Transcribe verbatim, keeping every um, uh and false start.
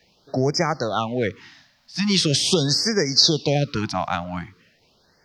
国家得安慰，使你所损失的一切都要得着安慰。